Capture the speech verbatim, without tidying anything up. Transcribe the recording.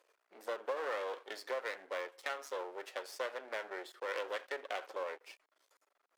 The borough is governed by a council which has seven members who are elected at large.